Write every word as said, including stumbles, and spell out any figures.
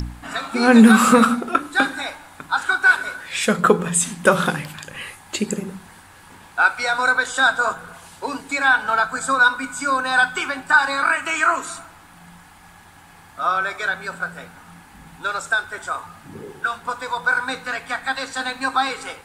Oh no. Ascoltate. Sciocco basito. Ci credo. Abbiamo rovesciato un tiranno la cui sola ambizione era diventare il re dei Rus. Oleg era mio fratello. Nonostante ciò, non potevo permettere che accadesse nel mio paese.